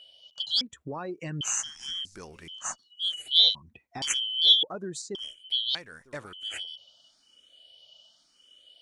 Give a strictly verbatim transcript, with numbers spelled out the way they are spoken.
Y M building other city ever